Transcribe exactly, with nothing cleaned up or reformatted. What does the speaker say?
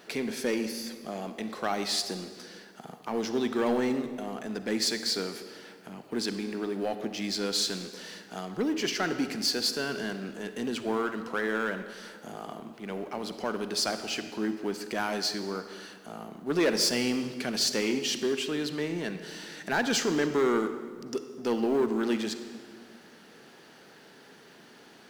came to faith um, in Christ, and uh, I was really growing uh, in the basics of uh, what does it mean to really walk with Jesus, and um, really just trying to be consistent and in His Word and prayer. And um, you know, I was a part of a discipleship group with guys who were um, really at the same kind of stage spiritually as me, and and I just remember the, the Lord really just